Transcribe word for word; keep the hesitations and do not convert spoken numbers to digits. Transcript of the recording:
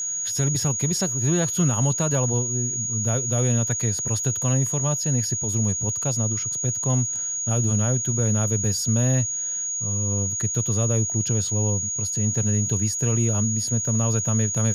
Chceli by sa, keby sa ľudia chcú namotať, alebo dajú, dajú aj na také sprostredkované informácie, nech si pozrú môj podcast Na dušok s Petkom, nájdu ho na YouTube, aj na webe es em e. Keď toto zadajú kľúčové slovo, proste internet im to vystrelí a my sme tam naozaj, tam je, tam je